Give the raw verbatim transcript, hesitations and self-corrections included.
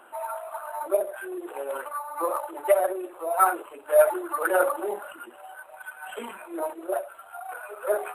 التي مدار القرآن الكريم ولا بوكي حزنا